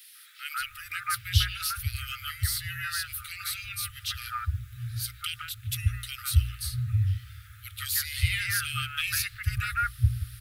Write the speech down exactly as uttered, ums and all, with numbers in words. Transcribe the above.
I'm a product specialist with a series of consoles which are Z B O T two consoles. What you see here is our basic product.